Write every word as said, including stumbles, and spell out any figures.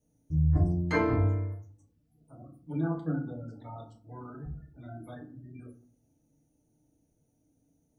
We'll now turn to God's Word, and I invite you to